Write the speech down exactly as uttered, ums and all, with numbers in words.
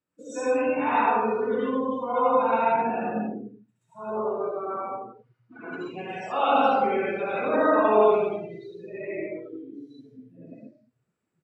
Sending out the original twelve back to them. However, and that's us here that we're always today.